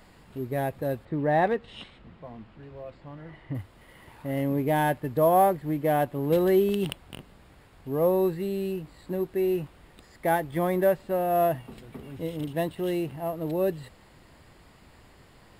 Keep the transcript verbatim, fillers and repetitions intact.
We got uh, two rabbits. We found three lost hunters. And we got the dogs. We got the Lily, Rosie, Snoopy. Scott joined us uh, eventually out in the woods.